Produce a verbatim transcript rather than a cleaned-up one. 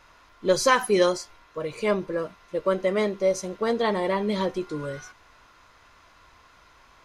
Los áfidos, por ejemplo, frecuentemente se encuentran a grandes altitudes.